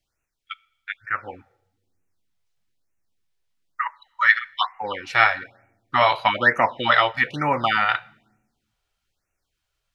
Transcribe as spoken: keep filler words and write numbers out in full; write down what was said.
ครับผมไว้กอบโกยใช่ก็ขอไปกอบโกยเอาเพชรที่นู่นมา